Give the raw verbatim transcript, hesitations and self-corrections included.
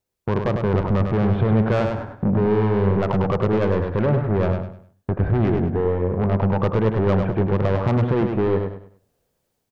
por parte de la Fundación Seneca de la convocatoria de excelencia, es decir, de una convocatoria que lleva mucho tiempo trabajándose y que